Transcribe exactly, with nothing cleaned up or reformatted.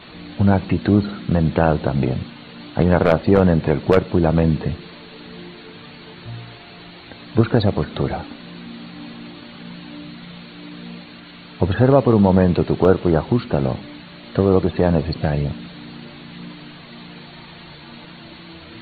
una actitud mental también. Hay una relación entre el cuerpo y la mente. Busca esa postura. Observa por un momento tu cuerpo y ajústalo, todo lo que sea necesario.